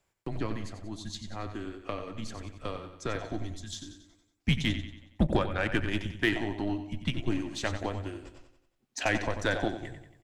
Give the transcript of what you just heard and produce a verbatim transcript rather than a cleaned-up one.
宗教立场或是其他的呃立场呃在后面支持。毕竟不管哪一个媒体背后都一定会有相关的财团在后面。